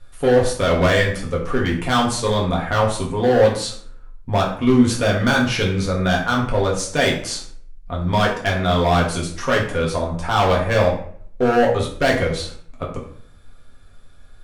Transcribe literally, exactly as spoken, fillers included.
force their way into the Privy Council and the House of Lords, might lose their mansions and their ample estates, and might end their lives as traitors on Tower Hill, or as beggars at the